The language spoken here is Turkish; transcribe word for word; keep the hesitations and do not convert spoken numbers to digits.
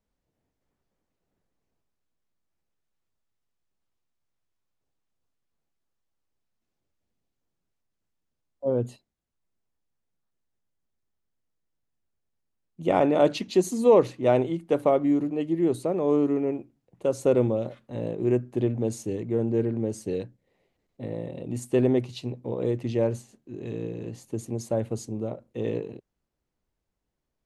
Evet. Yani açıkçası zor. Yani ilk defa bir ürüne giriyorsan o ürünün tasarımı, e, ürettirilmesi, gönderilmesi, e, listelemek için o e-ticaret e, sitesinin sayfasında e,